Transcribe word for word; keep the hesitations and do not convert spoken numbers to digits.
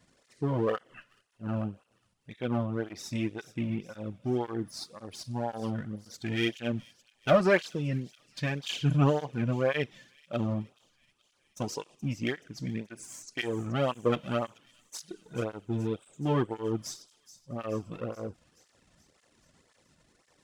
short, um, you can already see that the uh, boards are smaller on the stage, and that was actually intentional in a way. Um, it's also easier because we need to scale it around, but uh, uh, the floorboards of uh,